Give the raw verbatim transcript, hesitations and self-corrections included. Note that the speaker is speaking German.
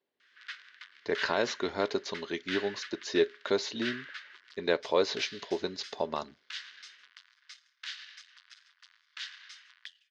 Der Kreis gehörte zum Regierungsbezirk Köslin in der preußischen Provinz Pommern.